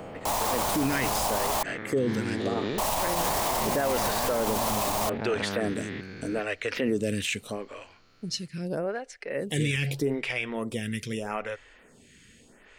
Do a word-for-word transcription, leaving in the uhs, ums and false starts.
I had two nights I, I killed and I bombed. But that was the start of, of doing stand-up. And then I continued that in Chicago. In Chicago, well, that's good. And the acting came organically out of